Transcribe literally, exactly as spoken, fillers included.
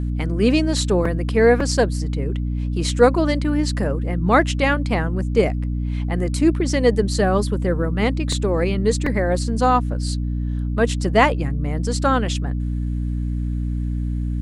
and leaving the store in the care of a substitute, he struggled into his coat and marched downtown with Dick, and the two presented themselves with their romantic story in Mister Harrison's office, much to that young man's astonishment.